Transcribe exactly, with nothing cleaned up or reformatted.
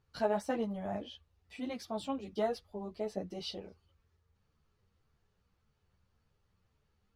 traversa les nuages, puis l'expansion du gaz provoqua sa déchirure.